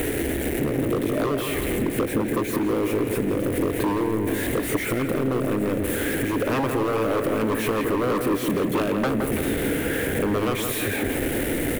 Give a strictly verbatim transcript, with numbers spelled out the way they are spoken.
machen wir das auch, dat vind ik best serieus exploiteren. Het verschijnt allemaal en uh, dus het enige waar je uiteindelijk zeker weet is dat jij bent. En de rest